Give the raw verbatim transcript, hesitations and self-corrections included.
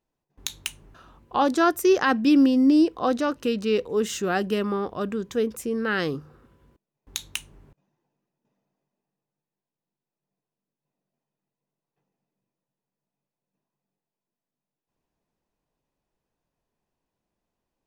Ọjọ́ tí a bí mi ní ọjọ́ keje oṣù Agẹmọ ọdún twenty nine.